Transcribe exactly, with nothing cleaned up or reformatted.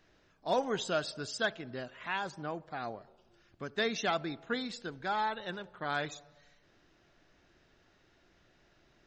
Over such the second death has no power, but they shall be priests of God and of Christ,